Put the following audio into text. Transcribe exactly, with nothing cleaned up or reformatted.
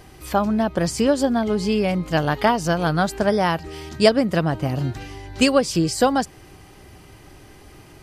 Fa una preciosa analogia entre la casa, la nostra llar, i el ventre matern. Diu així, som